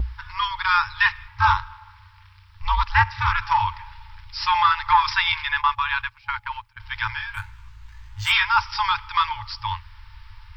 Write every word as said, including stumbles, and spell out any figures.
några lätta, något lätt företag som man gav sig in i när man började försöka återuppbygga muren. Genast så mötte man motstånd.